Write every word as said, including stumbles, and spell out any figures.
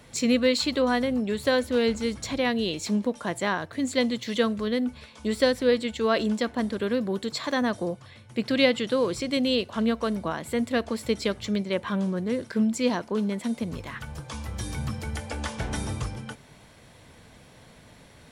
진입을 시도하는 뉴사우스웨일즈 차량이 증폭하자 퀸즐랜드 주정부는 뉴사우스웨일즈주와 인접한 도로를 모두 차단하고 빅토리아주도 시드니 광역권과 센트럴 코스트 지역 주민들의 방문을 금지하고 있는 상태입니다.